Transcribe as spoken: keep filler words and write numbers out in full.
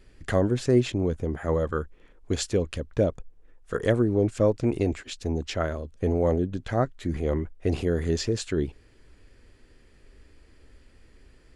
Conversation with him, however, was still kept up, for everyone felt an interest in the child and wanted to talk to him and hear his history.